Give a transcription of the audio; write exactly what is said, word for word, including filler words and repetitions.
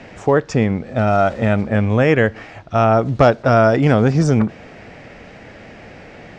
fourteen uh, and, and later. Uh, but, uh, you know, he's an